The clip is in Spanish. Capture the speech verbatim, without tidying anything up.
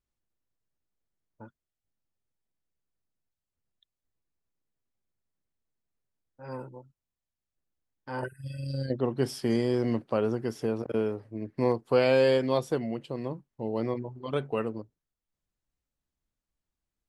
Ah, ah, creo que sí, me parece que sí. O sea, no fue, no hace mucho, ¿no? O bueno, no, no recuerdo.